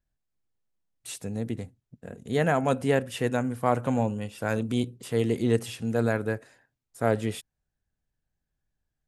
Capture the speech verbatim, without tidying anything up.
İşte ne bileyim. Ya yine ama diğer bir şeyden bir farkım olmuyor işte. Hani bir şeyle iletişimdeler de sadece işte